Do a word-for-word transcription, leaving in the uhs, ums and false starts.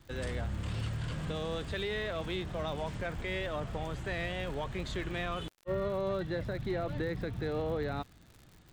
जाएगा। तो चलिए अभी थोड़ा वॉक करके और पहुंचते हैं वॉकिंग स्ट्रीट में। और तो जैसा कि आप देख सकते हो यहाँ